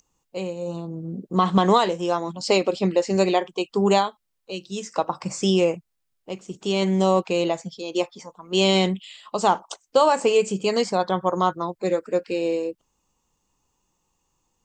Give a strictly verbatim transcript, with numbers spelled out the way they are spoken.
eh, más manuales, digamos. No sé, por ejemplo, siento que la arquitectura X capaz que sigue existiendo, que las ingenierías quizás también. O sea, todo va a seguir existiendo y se va a transformar, ¿no? Pero creo que